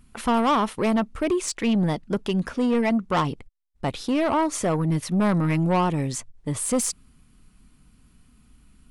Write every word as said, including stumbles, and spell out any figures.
Far off ran a pretty streamlet looking clear and bright, but here also in its murmuring waters the sister